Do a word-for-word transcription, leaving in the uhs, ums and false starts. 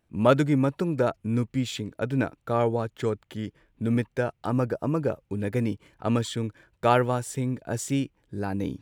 ꯃꯗꯨꯒꯤ ꯃꯇꯨꯡꯗ ꯅꯨꯄꯤꯁꯤꯡ ꯑꯗꯨꯅ ꯀꯔꯋꯥ ꯆꯧꯊꯀꯤ ꯅꯨꯃꯤꯠꯇ ꯑꯃꯒ ꯑꯃꯒ ꯎꯅꯒꯅꯤ ꯑꯃꯁꯨꯡ ꯀꯥꯔꯋꯥꯁꯤꯡ ꯑꯁꯤ ꯂꯥꯟꯅꯩ꯫